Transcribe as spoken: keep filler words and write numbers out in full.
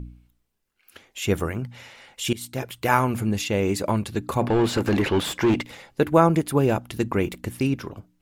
Shivering, she stepped down from the chaise onto the cobbles of the little street that wound its way up to the great cathedral,